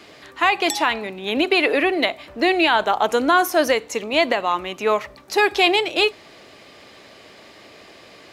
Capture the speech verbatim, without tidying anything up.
Her geçen gün yeni bir ürünle dünyada adından söz ettirmeye devam ediyor. Türkiye'nin ilk